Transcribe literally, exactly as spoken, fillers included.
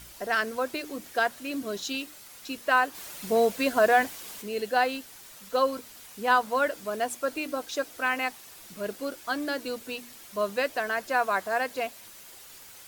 रानवटी उदकांतली म्हशी, चिताल, भोंवपी हरण, निलगाई, गौर ह्या व्हड वनस्पती भक्षक प्राण्यांक भरपूर अन्न दिवपी भव्य तणाच्या वाठाराचें